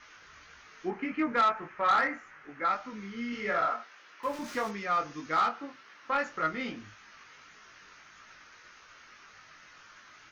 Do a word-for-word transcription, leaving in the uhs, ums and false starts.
O que, que o gato faz? O gato mia. Como que é o miado do gato? Faz para mim.